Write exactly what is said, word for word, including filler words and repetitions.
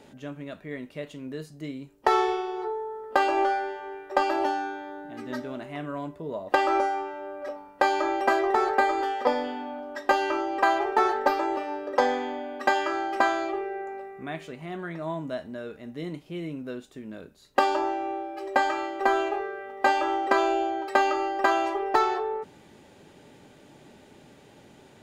jumping up here and catching this D, and then doing a hammer-on pull-off. I'm actually hammering on that note and then hitting those two notes.